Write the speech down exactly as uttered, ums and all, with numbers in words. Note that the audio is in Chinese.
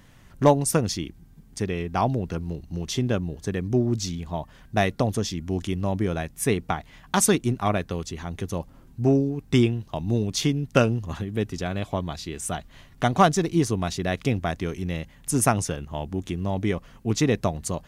拢算是这个老母的母母亲的母，这个母字吼，来当作是母亲老庙来祭拜啊，所以因后来都有一项叫做母灯吼，母亲灯吼，要直接安尼翻嘛是会使。同款这个意思嘛是来敬拜着因的至上神吼，母亲老庙有这个动作，